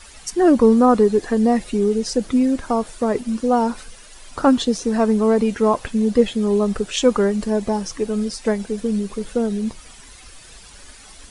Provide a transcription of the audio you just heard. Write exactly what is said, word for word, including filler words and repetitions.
Snowball nodded at her nephew with a subdued, half-frightened laugh, conscious of having already dropped an additional lump of sugar into her basket on the strength of the nuclear ferment.